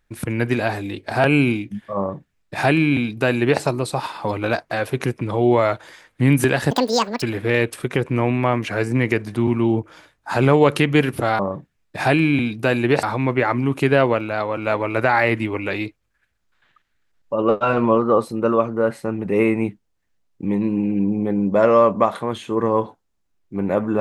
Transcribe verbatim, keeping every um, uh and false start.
في النادي الاهلي. هل اه. هل ده اللي بيحصل ده صح ولا لا؟ فكره ان هو ينزل اخر كام دقيقة في الماتش اللي فات، فكره ان هم مش عايزين يجددوا له. هل هو كبر؟ اه. فهل ده اللي بيحصل هم بيعاملوه كده، ولا ولا ولا ده عادي ولا ايه؟ والله الموضوع ده اصلا ده لوحده اصلا مضايقني من من بقاله اربع خمس شهور اهو، من قبل